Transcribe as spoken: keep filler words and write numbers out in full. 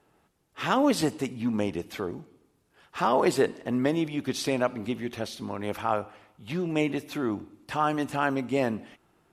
How is it that you made it through? How is it, and many of you could stand up and give your testimony of how you made it through time and time again.